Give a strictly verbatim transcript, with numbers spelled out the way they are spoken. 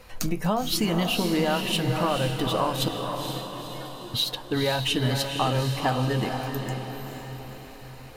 Because the initial reaction product is also the reaction is autocatalytic.